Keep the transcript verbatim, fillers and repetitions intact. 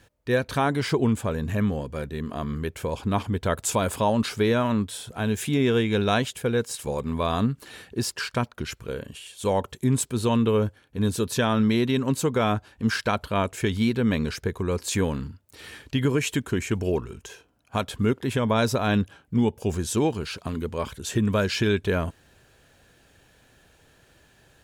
Der tragische Unfall in Hemmoor, bei dem am Mittwochnachmittag zwei Frauen schwer und eine Vierjährige leicht verletzt worden waren, ist Stadtgespräch, sorgt insbesondere in den sozialen Medien und sogar im Stadtrat für jede Menge Spekulationen. Die Gerüchteküche brodelt. Hat möglicherweise ein nur provisorisch angebrachtes Hinweisschild der